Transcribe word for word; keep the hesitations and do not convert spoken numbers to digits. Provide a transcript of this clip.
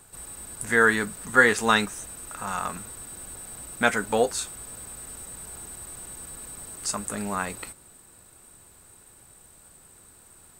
vari various length um, metric bolts, something like